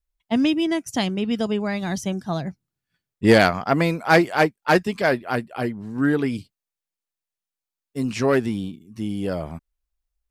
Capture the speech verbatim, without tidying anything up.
And maybe next time, maybe they'll be wearing our same color. Yeah. I mean, I, I, I think I, I, I really enjoy the, the, uh,